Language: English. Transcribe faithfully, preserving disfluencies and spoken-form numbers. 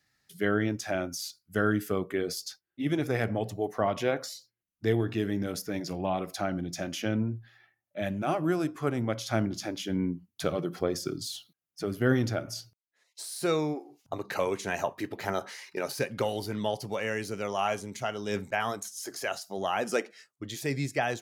very intense, very focused. Even if they had multiple projects, they were giving those things a lot of time and attention and not really putting much time and attention to other places. So it was very intense. So I'm a coach and I help people kind of, you know, set goals in multiple areas of their lives and try to live balanced, successful lives. Like, would you say these guys